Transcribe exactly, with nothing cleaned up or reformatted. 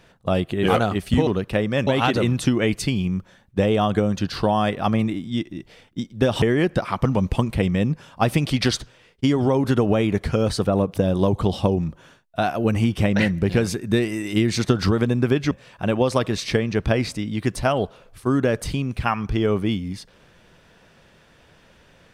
Like if, yeah. if Hugel came in, well, make Adam. it into a team, they are going to try. I mean, you, the period that happened when Punk came in, I think he just he eroded away the curse of their local home. Uh, when he came in, because yeah. the, he was just a driven individual, and it was like his change of pace. You could tell through their team cam P O Vs